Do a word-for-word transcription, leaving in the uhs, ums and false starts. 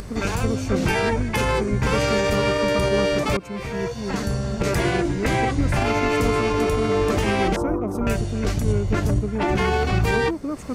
Proszę, oczywiście nie natomiast jeśli są osoby, które więcej, a w zamian za to jest tak naprawdę więcej niż na przykład